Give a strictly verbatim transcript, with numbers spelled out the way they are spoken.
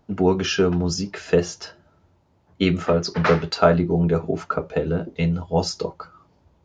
Brandenburgische Musikfest, ebenfalls unter Beteiligung der Hofkapelle in Rostock.